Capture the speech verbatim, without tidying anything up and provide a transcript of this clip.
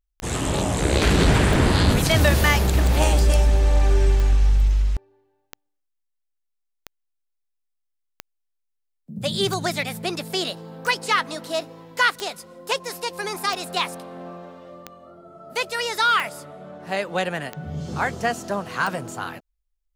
Remember my compassion. The evil wizard has been defeated. Great job, new kid. Goth kids, take the stick from inside his desk. Victory is ours! Hey, wait a minute. Our desks don't have inside.